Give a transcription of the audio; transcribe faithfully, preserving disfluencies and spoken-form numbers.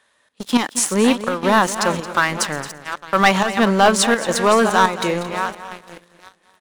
He can't sleep or rest till he finds her, for my husband loves her as well as I do.